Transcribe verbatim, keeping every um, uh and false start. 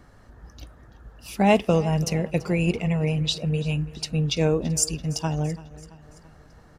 Fred Volander agreed and arranged a meeting between Joe and Steven Tyler.